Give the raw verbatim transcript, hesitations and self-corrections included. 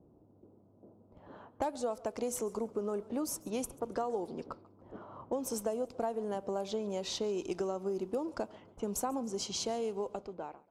Также у автокресел группы ноль плюс есть подголовник. Он создает правильное положение шеи и головы ребенка, тем самым защищая его от удара.